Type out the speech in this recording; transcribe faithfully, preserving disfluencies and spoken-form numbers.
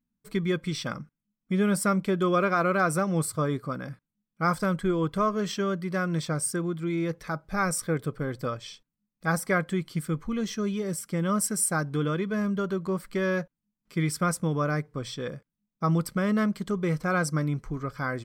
که بیا پیشم. میدونستم که دوباره قراره ازم عذرخواهی کنه. رفتم توی اتاقش و دیدم نشسته بود روی یه تپه از خرت و پرتاش. دست کرد توی کیف پولش و یه اسکناس صد دلاری بهم داد و گفت که کریسمس مبارک باشه و مطمئنم که تو بهتر از من این پول رو خرج